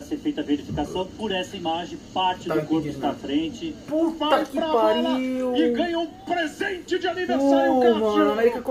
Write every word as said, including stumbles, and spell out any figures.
ser feita a verificação por essa imagem, parte tá do corpo está à frente. Puta que pariu! E ganha um presente de aniversário, oh, mano,